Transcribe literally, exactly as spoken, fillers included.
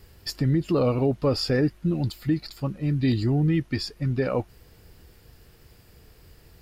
Ist in Mitteleuropa selten und fliegt von Ende Juni bis Ende August.